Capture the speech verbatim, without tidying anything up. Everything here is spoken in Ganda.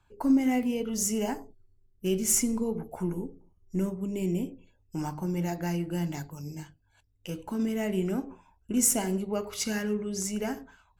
Ekkomera ly'e Luzira lye lisinga obukulu n'obunene mu makomera ga Uganda gonna. Ekkomera lino lisangibwa ku kyalo Luzira